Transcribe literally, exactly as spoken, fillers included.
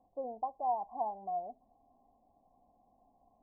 จริงป่ะแกแพงไหม